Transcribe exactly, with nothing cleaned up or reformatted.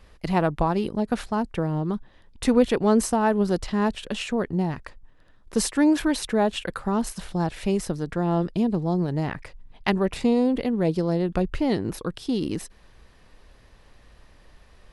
It had a body like a flat drum, to which at one side was attached a short neck. The strings were stretched across the flat face of the drum and along the neck, and were tuned and regulated by pins or keys.